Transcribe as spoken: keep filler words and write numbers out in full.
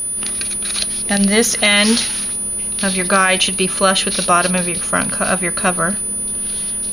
And this end of your guide should be flush with the bottom of your front co of your cover.